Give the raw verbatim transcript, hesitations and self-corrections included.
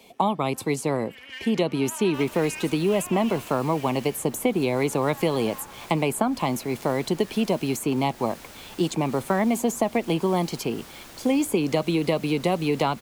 All rights reserved. P W C refers to the U S member firm or one of its subsidiaries or affiliates, and may sometimes refer to the P W C network. Each member firm is a separate legal entity. Please see w w w dot